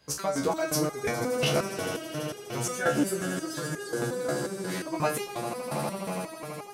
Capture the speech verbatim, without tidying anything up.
Das ist quasi doch als so der Stadt. Das ist ja diese, das ist ja nicht so. Aber was